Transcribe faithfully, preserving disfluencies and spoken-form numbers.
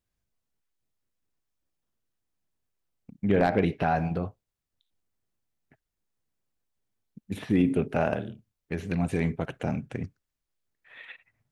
Yo era gritando. Sí, total. Es demasiado impactante.